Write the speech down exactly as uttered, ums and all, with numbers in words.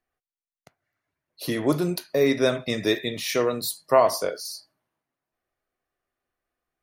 He wouldn't aid them in the insurance process.